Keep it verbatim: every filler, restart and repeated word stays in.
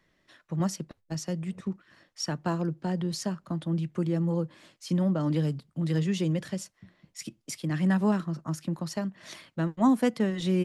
Pour moi, c'est pas ça du tout. Ça parle pas de ça quand on dit polyamoureux. Sinon, bah, on dirait, on dirait juste j'ai une maîtresse. Ce qui, ce qui n'a rien à voir en, en ce qui me concerne. Ben, moi, en fait, euh, j'ai